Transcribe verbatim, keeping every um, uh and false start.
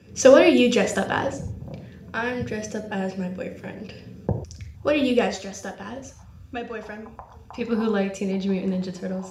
So what are you dressed up as? I'm dressed up as my boyfriend. What are you guys dressed up as? My boyfriend. People who like Teenage Mutant Ninja Turtles.